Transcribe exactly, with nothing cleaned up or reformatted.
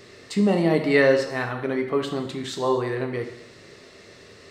Too many ideas, and I'm going to be posting them too slowly. They're going to be